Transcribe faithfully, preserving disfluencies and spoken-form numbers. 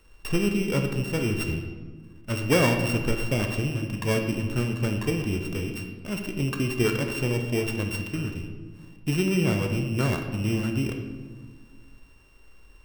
Trilogy of the Confederacy, as well to suppress factions and to guard the internal tranquility of states as to increase their external force and security, is in reality not a new idea.